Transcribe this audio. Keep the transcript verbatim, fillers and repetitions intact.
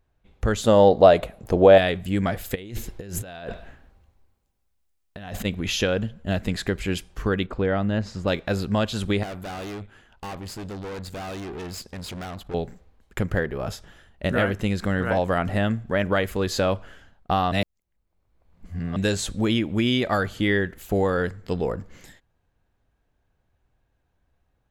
personal, like the way I view my faith is that, and I think we should, and I think Scripture is pretty clear on this, is like as much as we have value, obviously the Lord's value is insurmountable compared to us, and right. everything is going to revolve right. around Him, and rightfully so. Um, and this we we are here for the Lord.